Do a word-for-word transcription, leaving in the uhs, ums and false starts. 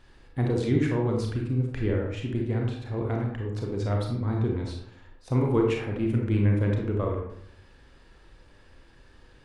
And as usual, when speaking of Pierre, she began to tell anecdotes of his absent-mindedness, some of which had even been invented about it.